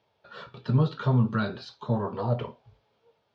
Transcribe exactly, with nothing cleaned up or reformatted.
but the most common brand is Coronado.